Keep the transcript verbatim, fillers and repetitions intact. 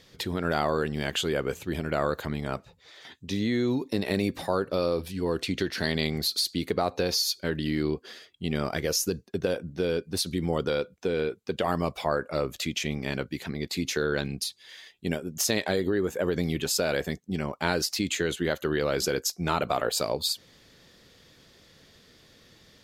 two hundred hour and you actually have a three hundred hour coming up. Do you, in any part of your teacher trainings, speak about this, or do you, you know, I guess the the the this would be more the the the Dharma part of teaching and of becoming a teacher. And you know, saying, I agree with everything you just said. I think, you know, as teachers, we have to realize that it's not about ourselves.